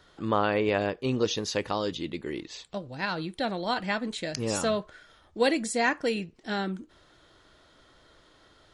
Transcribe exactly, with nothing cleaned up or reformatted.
my uh, English and psychology degrees. Oh, wow. You've done a lot, haven't you? Yeah. So what exactly... Um...